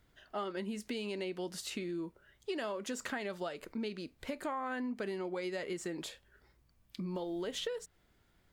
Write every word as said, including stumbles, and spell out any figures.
Um, and he's being enabled to, you know, just kind of like maybe pick on, but in a way that isn't malicious.